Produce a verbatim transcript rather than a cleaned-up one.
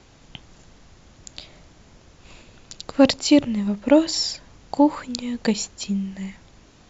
квартирный вопрос кухня гостиная